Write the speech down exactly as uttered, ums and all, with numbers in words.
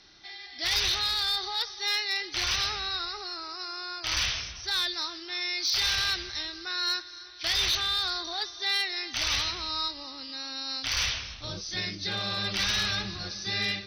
Hussein Jona, Hussein